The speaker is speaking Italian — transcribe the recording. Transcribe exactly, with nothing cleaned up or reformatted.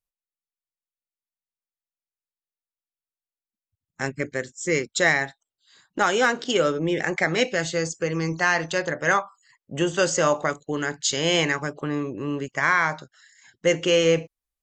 anche per sé, certo. No, io anch'io, mi- anche a me piace sperimentare, eccetera, però giusto se ho qualcuno a cena, qualcuno in- invitato, perché